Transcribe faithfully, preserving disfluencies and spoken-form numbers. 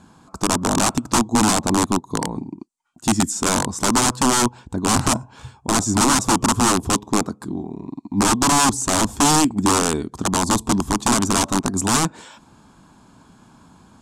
ktorá bola na TikToku, mala tam niekoľko tisíc sledovateľov, tak ona, ona si zmenila svoju profilovú fotku na takú modrú selfie, kde, ktorá bola zo spodu fotená, vyzerala tam tak zle.